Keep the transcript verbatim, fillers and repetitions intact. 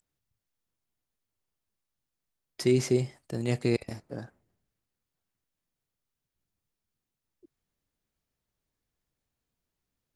Sí, sí, tendrías que...